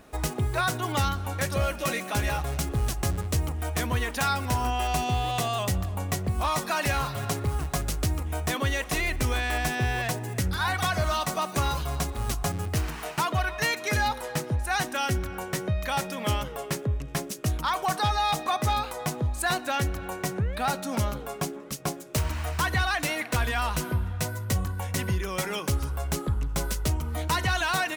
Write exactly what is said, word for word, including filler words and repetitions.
Katunga etol toli kalia emonye tango okalia emonye tidwe ay madolo papa agor dikilo Satan Katunga agotolo papa Satan Katunga ajala ni kalia ibiroro ajala ni